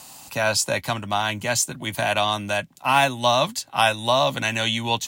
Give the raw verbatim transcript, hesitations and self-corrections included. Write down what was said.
podcasts that come to mind, guests that we've had on that I loved, I love, and I know you will